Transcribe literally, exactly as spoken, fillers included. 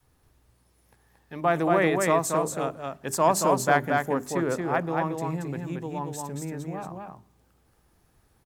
And by the by way, the way, it's also, it's also, uh, it's also, it's also back, back and forth, too. too. I belong, I belong to him, but he belongs to me as well.